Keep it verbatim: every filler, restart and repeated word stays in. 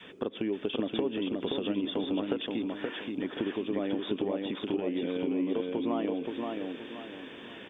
pracują też na co dzień, wyposażeni są w maseczki, których używają w sytuacji, w której rozpoznają